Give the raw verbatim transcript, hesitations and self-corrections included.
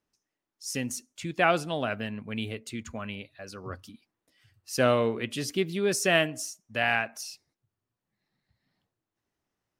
since two thousand eleven when he hit two twenty as a rookie. So it just gives you a sense that